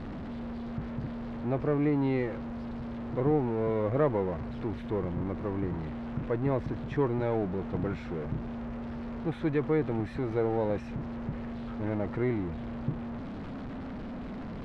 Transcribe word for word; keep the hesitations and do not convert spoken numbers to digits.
в направлении Ром, Грабова, в ту сторону направлении, поднялся черное облако большое. Ну, судя по этому, все взорвалось, наверное, крылья.